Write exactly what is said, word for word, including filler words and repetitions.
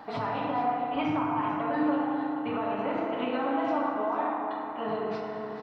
The child that is compatible for devices regardless of what uh,